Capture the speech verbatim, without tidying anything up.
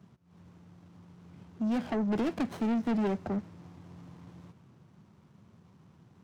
Ехал грека через реку.